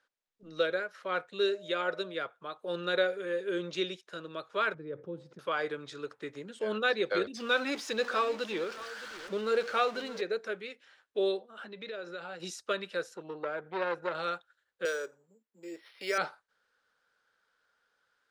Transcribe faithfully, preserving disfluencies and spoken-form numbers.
lara farklı yardım yapmak, onlara, eee, öncelik tanımak vardır ya, pozitif ayrımcılık dediğimiz, onlar Evet, yapıyordu. evet. Bunların hepsini kaldırıyor. Bunları kaldırınca da tabii o, hani, biraz daha Hispanik asıllılar, biraz daha, eee, bir siyah